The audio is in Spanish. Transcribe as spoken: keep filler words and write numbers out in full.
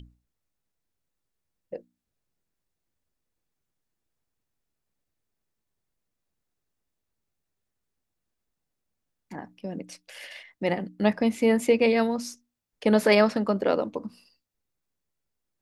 Ah, qué bonito. Mira, no es coincidencia que hayamos, que nos hayamos encontrado tampoco.